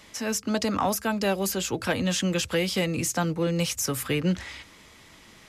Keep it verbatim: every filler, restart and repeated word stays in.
Er ist mit dem Ausgang der russisch-ukrainischen Gespräche in Istanbul nicht zufrieden.